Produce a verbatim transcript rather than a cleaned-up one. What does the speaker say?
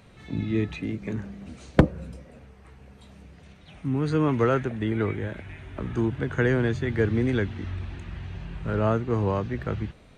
ये ठीक है ना। मौसम में बड़ा तब्दील हो गया है। अब धूप में खड़े होने से गर्मी नहीं लगती, रात को हवा भी काफ़ी